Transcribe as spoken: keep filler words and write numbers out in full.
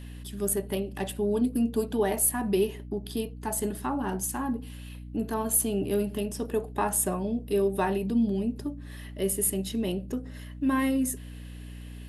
que você tem, é, tipo, o único intuito é saber o que tá sendo falado, sabe? Então, assim, eu entendo sua preocupação, eu valido muito esse sentimento, mas